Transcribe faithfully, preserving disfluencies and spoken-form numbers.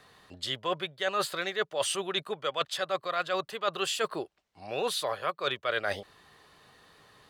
ଜୀବବିଜ୍ଞାନ ଶ୍ରେଣୀରେ ପଶୁଗୁଡ଼ିକୁ ବ୍ୟବଚ୍ଛେଦ କରାଯାଉଥିବା ଦୃଶ୍ୟକୁ ମୁଁ ସହ୍ୟ କରିପାରେ ନାହିଁ।